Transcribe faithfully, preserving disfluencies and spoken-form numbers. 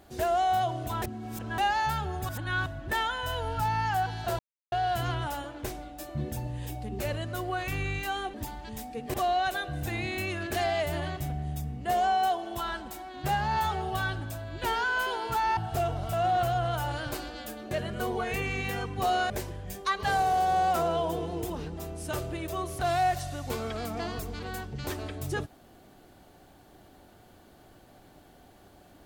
No one, no one, no one can get in the way of what I'm feeling. No one, no one, no one get in the way of what I know. Some people search the world to